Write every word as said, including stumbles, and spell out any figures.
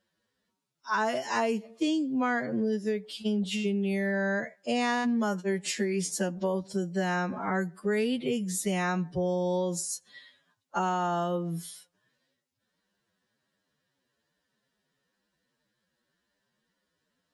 I, I think Martin Luther King Junior and Mother Teresa, both of them, are great examples of